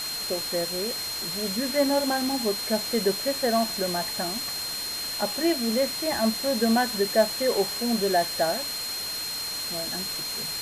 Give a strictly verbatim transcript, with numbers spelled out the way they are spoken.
préféré, vous buvez normalement votre café de préférence le matin. Après, vous laissez un peu de masse de café au fond de la tasse. Voilà, un petit peu.